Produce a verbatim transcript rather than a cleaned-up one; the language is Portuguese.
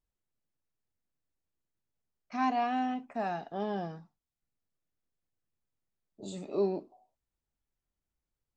Caraca! Ah. Os- o-